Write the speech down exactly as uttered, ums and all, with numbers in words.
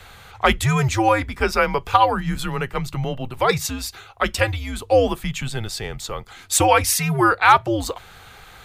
I do enjoy, because I'm a power user when it comes to mobile devices, I tend to use all the features in a Samsung. So I see where Apple's